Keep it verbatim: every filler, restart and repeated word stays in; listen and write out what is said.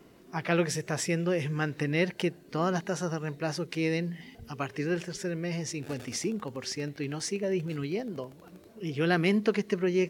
Acá lo que se está haciendo es mantener que todas las tasas de reemplazo queden a partir del tercer mes en cincuenta y cinco por ciento y no siga disminuyendo. Y yo lamento que este proyecto